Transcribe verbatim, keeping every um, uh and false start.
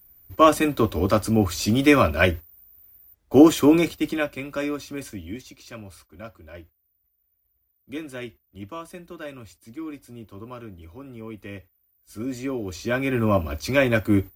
ごパーセント 到達も不思議ではない。こう衝撃的な見解を示す有識者も少なくない。現在 にパーセント 台の失業率にとどまる日本において、数字を押し上げるのは間違いなく